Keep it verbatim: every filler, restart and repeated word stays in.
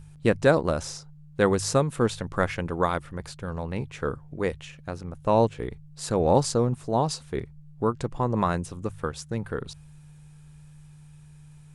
Yet doubtless, there was some first impression derived from external nature, which, as in mythology, so also in philosophy, worked upon the minds of the first thinkers.